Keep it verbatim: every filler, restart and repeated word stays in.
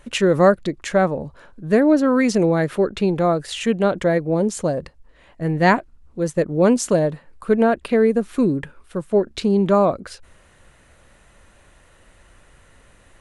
future of Arctic travel, there was a reason why fourteen dogs should not drag one sled, and that was that one sled could not carry the food for fourteen dogs.